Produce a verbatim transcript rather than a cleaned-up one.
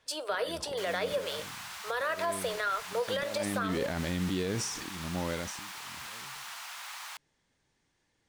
जी Y जी लड़ाईअ में मराठा सेना मुगलनि जे साम्हूं M B S y no mover así.